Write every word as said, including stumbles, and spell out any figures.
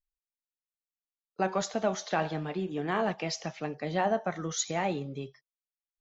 La costa d'Austràlia Meridional aquesta flanquejada per l'Oceà Índic.